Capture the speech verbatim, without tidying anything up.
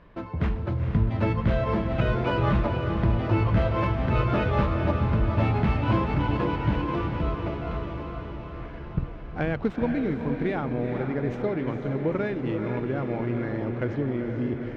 Eh, a questo convegno incontriamo un radicale storico, Antonio Borrelli, non lo vediamo in eh, occasioni di